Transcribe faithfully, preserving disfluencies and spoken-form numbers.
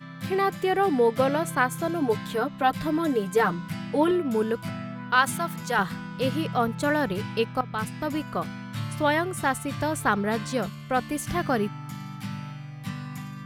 ଦାକ୍ଷିଣାତ୍ୟର ମୋଗଲ ଶାସନ ମୁଖ୍ୟ ପ୍ରଥମ ନିଜାମ ଉଲ୍ ମୁଲ୍କ ଆସଫ୍ ଜାହ୍ ଏହି ଅଞ୍ଚଳରେ ଏକ ବାସ୍ତବିକ ସ୍ୱୟଂଶାସିତ ସାମ୍ରାଜ୍ୟ ପ୍ରତିଷ୍ଠା କରି